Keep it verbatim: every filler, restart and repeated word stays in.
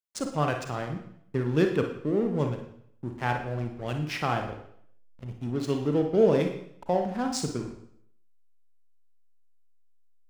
Once upon a time, there lived a poor woman who had only one child, and he was a little boy called Hassebu.